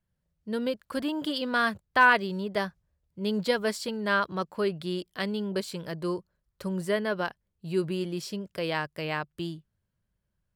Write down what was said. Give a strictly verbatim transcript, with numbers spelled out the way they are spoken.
ꯅꯨꯃꯤꯠ ꯈꯨꯗꯤꯡꯒꯤ ꯏꯃꯥ ꯇꯥꯔꯤꯅꯤꯗ ꯅꯤꯡꯖꯕꯁꯤꯡꯅ ꯃꯈꯣꯏꯒꯤ ꯑꯅꯤꯡꯕꯁꯤꯡ ꯑꯗꯨ ꯊꯨꯡꯖꯅꯕ ꯌꯨꯕꯤ ꯂꯤꯁꯤꯡ ꯀꯌꯥ ꯀꯌꯥ ꯄꯤ꯫